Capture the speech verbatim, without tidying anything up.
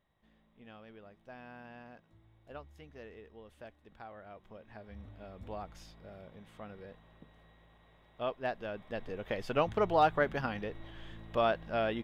You know, maybe like that. I don't think that it will affect the power output having uh, blocks uh, in front of it. Oh, that did. That did. Okay, so don't put a block right behind it, but uh, you